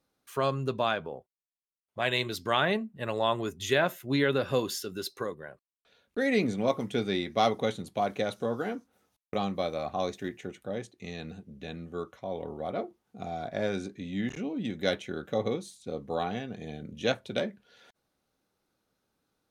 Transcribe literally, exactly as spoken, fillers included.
from the Bible. My name is Brian, and along with Jeff, we are the hosts of this program. Greetings and welcome to the Bible Questions podcast program put on by the Holly Street Church of Christ in Denver, Colorado. Uh, as usual, you've got your co-hosts, uh, Brian and Jeff today.